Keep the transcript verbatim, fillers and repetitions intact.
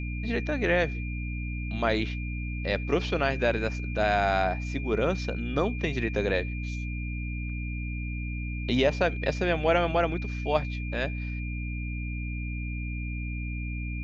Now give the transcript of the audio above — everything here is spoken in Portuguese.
direito à greve. Mas é, profissionais da área da, da segurança não têm direito à greve. E essa, essa memória é uma memória muito forte, né?